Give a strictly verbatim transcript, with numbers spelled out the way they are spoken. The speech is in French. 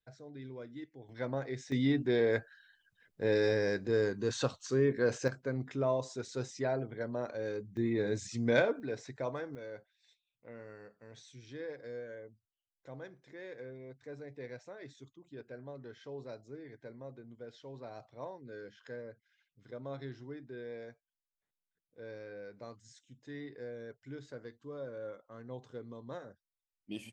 des loyers pour vraiment essayer de, euh, de, de sortir euh, certaines classes sociales vraiment euh, des euh, immeubles. C'est quand même euh, un, un sujet euh, quand même très, euh, très intéressant et surtout qu'il y a tellement de choses à dire et tellement de nouvelles choses à apprendre. Euh, je serais vraiment réjoui de, euh, d'en discuter euh, plus avec toi euh, un autre moment. Mais je suis